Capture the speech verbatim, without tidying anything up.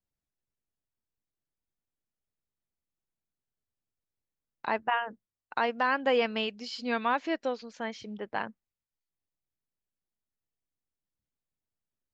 Ay ben ay ben de yemeyi düşünüyorum. Afiyet olsun sana şimdiden.